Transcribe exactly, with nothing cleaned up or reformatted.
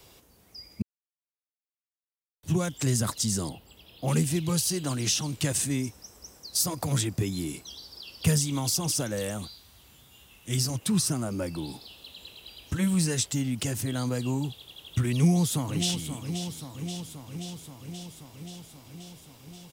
Exploite les artisans. On les fait bosser dans les champs de café, sans congé payé, quasiment sans salaire, et ils ont tous un limbago. Plus vous achetez du café limbago, plus nous on s'enrichit.